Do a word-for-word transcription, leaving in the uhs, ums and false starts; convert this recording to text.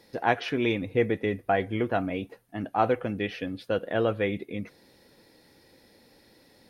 is actually inhibited by glutamate and other conditions that elevate intracellular.